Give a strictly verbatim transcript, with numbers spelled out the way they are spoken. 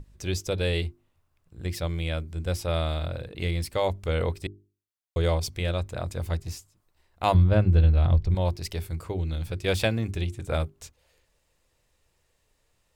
utrusta dig liksom med dessa egenskaper, och det och jag har spelat det, att jag faktiskt använder den där automatiska funktionen, för att jag känner inte riktigt att